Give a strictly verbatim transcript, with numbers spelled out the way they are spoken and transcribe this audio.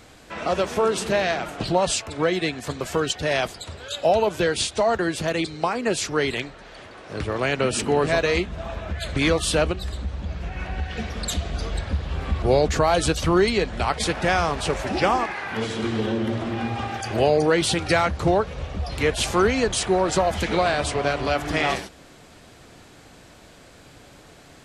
of the first half. Plus rating from the first half. All of their starters had a minus rating. As Orlando scores, had eight. Beal seven. Wall tries a three and knocks it down. So for John, Wall racing down court, gets free and scores off the glass with that left hand.